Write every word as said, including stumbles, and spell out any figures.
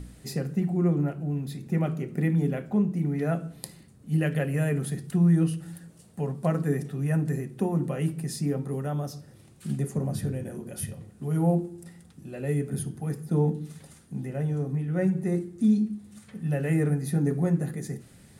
ese artículo, una, un sistema que premie la continuidad y la calidad de los estudios por parte de estudiantes de todo el país que sigan programas de formación en educación. Luego, la ley de presupuesto del año dos mil veinte y la ley de rendición de cuentas que se